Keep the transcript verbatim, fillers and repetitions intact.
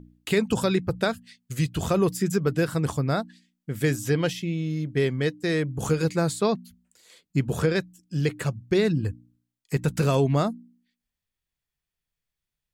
כן תוכל להיפתח, והיא תוכל להוציא את זה בדרך הנכונה, וזה מה שהיא באמת בוחרת לעשות. היא בוחרת לקבל את הטראומה,